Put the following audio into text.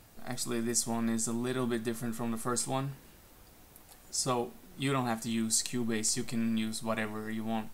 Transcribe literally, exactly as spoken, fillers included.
Actually, this one is a little bit different from the first one. So you don't have to use Cubase, you can use whatever you want.